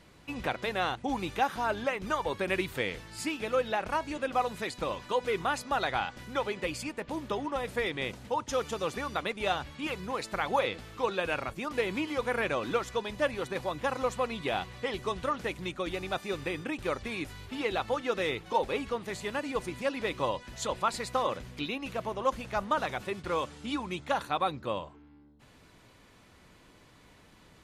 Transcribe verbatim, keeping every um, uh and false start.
En Carpena, Unicaja Lenovo Tenerife. Síguelo en la radio del baloncesto, COPE más Málaga, noventa y siete punto uno F M, ochocientos ochenta y dos de onda media y en nuestra web, con la narración de Emilio Guerrero, los comentarios de Juan Carlos Bonilla, el control técnico y animación de Enrique Ortiz y el apoyo de Covey Concesionario Oficial Ibeco, Sofás Store, Clínica Podológica Málaga Centro y Unicaja Banco.